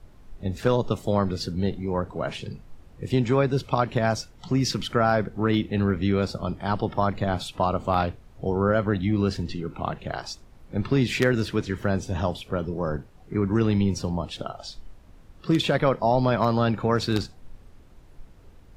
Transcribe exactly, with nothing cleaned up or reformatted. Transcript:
and fill out the form to submit your question. If you enjoyed this podcast, please subscribe, rate, and review us on Apple Podcasts, Spotify, or wherever you listen to your podcast. And please share this with your friends to help spread the word. It would really mean so much to us. Please check out all my online courses